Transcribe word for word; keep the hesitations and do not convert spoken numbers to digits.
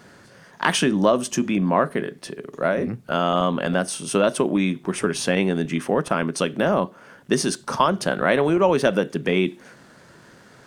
actually loves to be marketed to, right? Mm-hmm. Um, and that's so that's what we were sort of saying in the G four time. It's like, no, this is content, right? And we would always have that debate.